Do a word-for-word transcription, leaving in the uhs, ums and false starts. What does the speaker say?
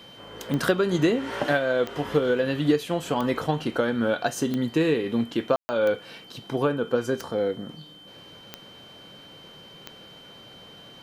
Une très bonne idée euh, pour euh, la navigation sur un écran qui est quand même euh, assez limité et donc qui, est pas, euh, qui pourrait ne pas être... Euh,